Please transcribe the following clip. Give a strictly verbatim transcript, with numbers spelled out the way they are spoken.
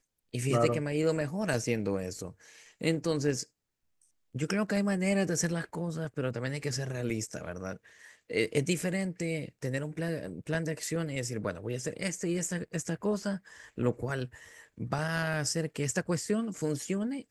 Y fíjate que Claro. me ha ido mejor haciendo eso. Entonces, yo creo que hay maneras de hacer las cosas, pero también hay que ser realista, ¿verdad? Eh, es diferente tener un plan, plan de acción y decir, bueno, voy a hacer este y esta, esta cosa, lo cual va a hacer que esta cuestión funcione